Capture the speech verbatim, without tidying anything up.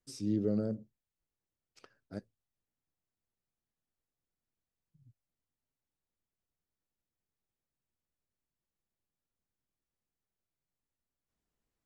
possível, né?